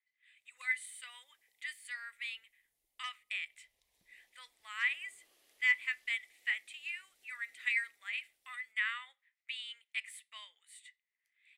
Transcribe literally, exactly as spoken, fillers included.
You are so deserving of it. The lies that have been fed to you your entire life are now being exposed.